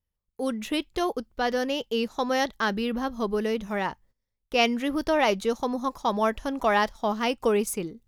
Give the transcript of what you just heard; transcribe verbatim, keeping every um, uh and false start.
উদ্বৃত্ত উৎপাদনে এই সময়ত আৱিৰ্ভাৱ হ'বলৈ ধৰা কেন্দ্ৰীভূত ৰাজ্যসমূহক সমৰ্থন কৰাত সহায় কৰিছিল।